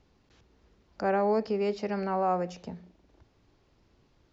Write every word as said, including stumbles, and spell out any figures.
караоке вечером на лавочке